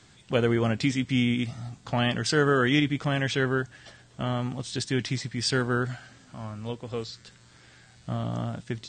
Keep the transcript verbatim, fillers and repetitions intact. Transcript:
whether we want a T C P client or server or a U D P client or server. Um, let's just do a T C P server on localhost uh, fifty-two